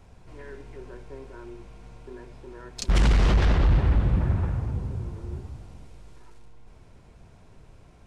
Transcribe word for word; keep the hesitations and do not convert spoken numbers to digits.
Here because I think I'm the next American.